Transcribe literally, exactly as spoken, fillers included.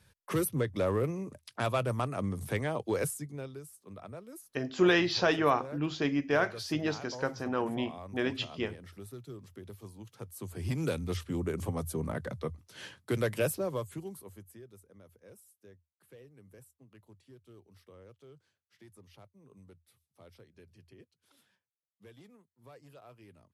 Chris McLaren, er war der Mann am Empfänger, U S-Signalist und Analyst. Entzulei saioa luze egiteak zinez kezkatzen nau ni, nire txikian. Entschlüsselte und später versucht hat zu verhindern, dass Spione Informationen ergattern. Günter Gressler war Führungsoffizier des M F S, der Quellen im Westen rekrutierte und steuerte, stets im Schatten und mit falscher Identität. Berlin war ihre Arena.